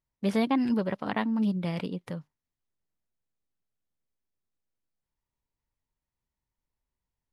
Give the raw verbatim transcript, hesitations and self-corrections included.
Biasanya kan beberapa orang menghindari itu.